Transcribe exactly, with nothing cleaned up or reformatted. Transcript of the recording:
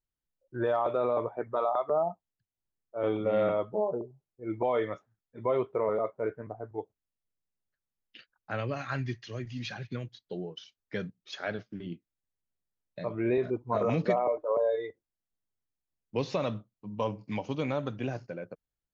ليه عضلة بحب ألعبها؟ امم الباي. الباي مثلا، الباي والتراي أكتر اتنين بحبهم. انا بقى عندي التراي دي مش عارف ليه ما بتتطورش بجد، مش عارف ليه طب يعني. ليه آه، بتتمرن لها ممكن. ولا هي إيه؟ بص انا ب- ب- المفروض ان انا بدي لها الثلاثه،